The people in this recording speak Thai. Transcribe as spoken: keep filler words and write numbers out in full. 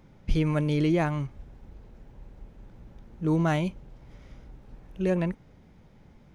พิมพ์วันนี้หรือยังรู้ไหมเรื่องนั้น